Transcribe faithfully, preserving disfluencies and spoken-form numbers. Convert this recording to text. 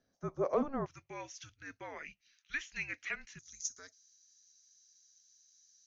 that the owner of the bar stood nearby, listening attentively to their